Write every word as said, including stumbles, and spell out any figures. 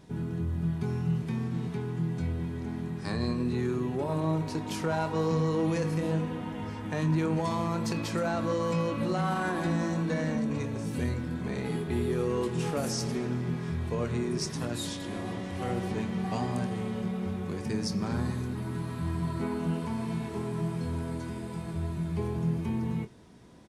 And you want to travel with him, and you want to travel blind, and you think maybe you'll trust him, for he's touched your perfect body with his mind.